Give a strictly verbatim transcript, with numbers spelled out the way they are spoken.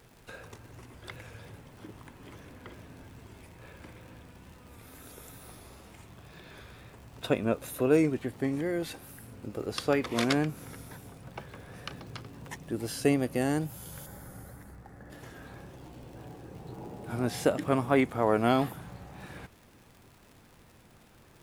Tighten up fully with your fingers and put the side one in. Do the same again. I'm going to set up on high power now.